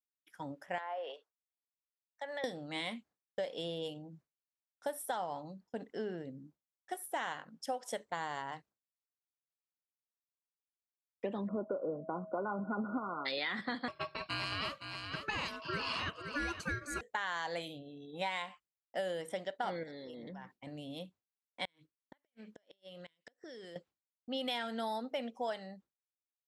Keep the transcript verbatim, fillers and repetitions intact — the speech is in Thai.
ของใคร? ข้อ หนึ่ง นะ ตัวเอง ข้อ สอง คนอื่น ข้อ สาม โชคชะตา ก็ต้องโทษตัวเองเปล่า? ก็เราทำหายอะ ชะตา อะไรอย่างงี้ไง เออ ฉันก็ตออืบ ตัวเอง ดีกว่าม อันนี้ อา ถ้าเป็นตัวเองนะ ก็คือมีแนวโน้มเป็นคน